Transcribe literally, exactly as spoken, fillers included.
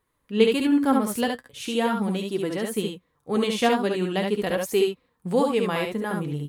لیکن ان کا مسلک شیعہ ہونے کی وجہ سے انہیں شاہ ولی اللہ کی طرف سے وہ حمایت نہ ملی۔